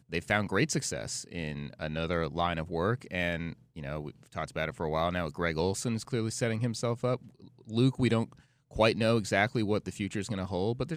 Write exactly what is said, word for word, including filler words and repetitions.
they found great success in another line of work. And, you know, we've talked about it for a while now. Greg Olson is clearly setting himself up. Luke, we don't quite know exactly what the future is going to hold, but